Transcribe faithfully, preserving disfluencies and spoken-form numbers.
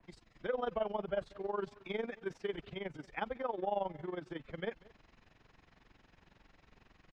They're led by one of the best scorers in the state of Kansas, Abigail Long, who is a commit